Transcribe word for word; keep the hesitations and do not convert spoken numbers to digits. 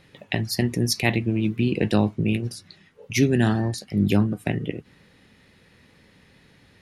and sentence category B adult males, juveniles, and young offenders.